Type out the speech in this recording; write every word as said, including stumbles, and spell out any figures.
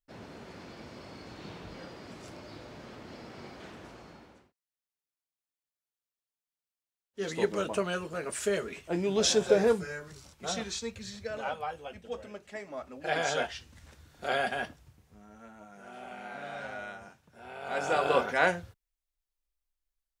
Yeah, but you better tell me I look like a fairy. And you listen to him. You see the sneakers he's got on? I like he bought them at Kmart in the women's section. How's that look, huh?